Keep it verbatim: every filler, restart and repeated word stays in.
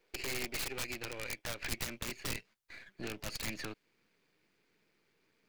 এই বেশিরভাগই ধরো একটা ফ্রি টাইম পাইছে যে ওর পাঁচটা ইঞ্চি